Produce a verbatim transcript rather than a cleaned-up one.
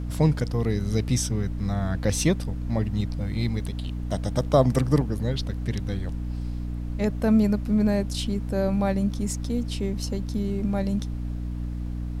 фон, который записывает на кассету магнитную, и мы такие та-та-та-там друг друга, знаешь, так передаем. Это мне напоминает чьи-то маленькие скетчи, всякие маленькие